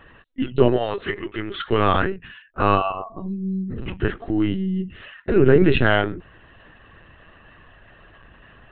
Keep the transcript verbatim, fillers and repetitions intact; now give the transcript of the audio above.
il domoso, i gruppi muscolari, uh, per cui... Allora, invece...